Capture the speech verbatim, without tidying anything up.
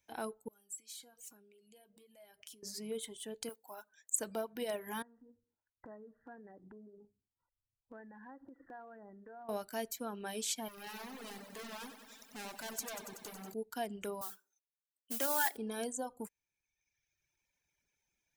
au kuanzisha familia bila ya kizuio chochote kwa sababu ya rangi, taifa na dini. Wana haki sawa ya ndoa wakati wa maisha yao ya ndoa na wakati wa kutenguka ndoa. Ndoa inaweza ku